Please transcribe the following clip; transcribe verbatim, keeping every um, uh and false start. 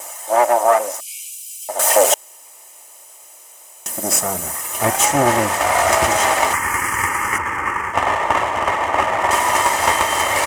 You're the one for the faith. For this honor. I truly appreciate it.